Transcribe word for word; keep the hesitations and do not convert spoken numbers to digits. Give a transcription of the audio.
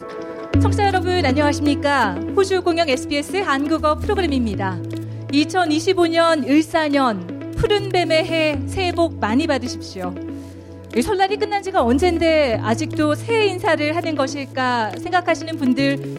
청취자 여러분 안녕하십니까? 호주 공영 에스비에스 한국어 프로그램입니다. 이천이십오 년 을사년 푸른 뱀의 해 새해 복 많이 받으십시오. 설날이 끝난 지가 언젠데 아직도 새해 인사를 하는 것일까 생각하시는 분들